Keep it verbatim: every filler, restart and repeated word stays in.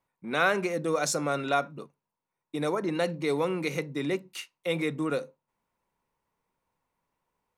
naange e dow asaman laaɓɗo ina waɗi nagge wonge hedde lekki e nge dura.